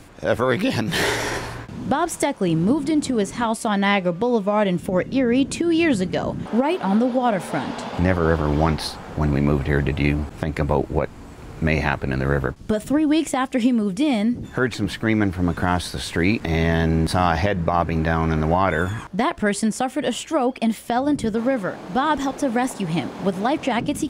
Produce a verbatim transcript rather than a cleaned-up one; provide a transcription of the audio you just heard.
ever again. Bob Steckley moved into his house on Niagara Boulevard in Fort Erie two years ago, right on the waterfront. Never ever once when we moved here did you think about what may happen in the river. But three weeks after he moved in, heard some screaming from across the street and saw a head bobbing down in the water. That person suffered a stroke and fell into the river. Bob helped to rescue him. With life jackets, he